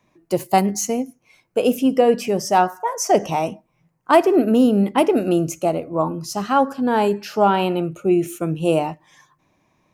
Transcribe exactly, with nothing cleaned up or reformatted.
defensive. But if you go to yourself, that's okay. I didn't mean, I didn't mean to get it wrong. So how can I try and improve from here?